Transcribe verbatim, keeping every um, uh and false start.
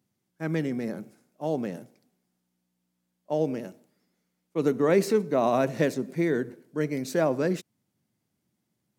How many men? All men. All men. For the grace of God has appeared, bringing salvation